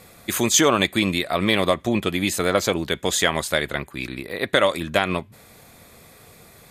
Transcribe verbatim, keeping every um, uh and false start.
funzionano e quindi almeno dal punto di vista della salute possiamo stare tranquilli. E però il danno